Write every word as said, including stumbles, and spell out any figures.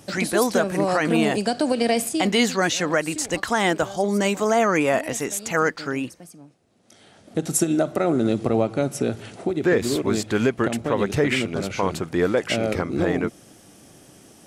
pre-build-up in Crimea? And is Russia ready to declare the whole naval area as its territory? This was deliberate provocation as part of the election campaign of